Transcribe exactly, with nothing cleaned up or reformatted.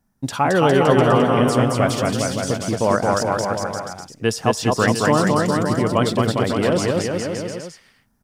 entirely around answering questions that people are asking. This helps you brainstorm, give you a bunch of different ideas.